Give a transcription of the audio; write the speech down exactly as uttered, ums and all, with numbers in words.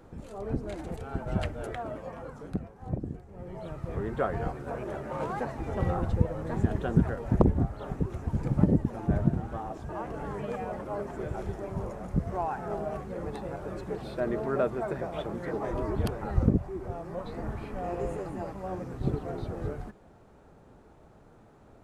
我给你照一张。站在这儿。但你不知道他在什么地方。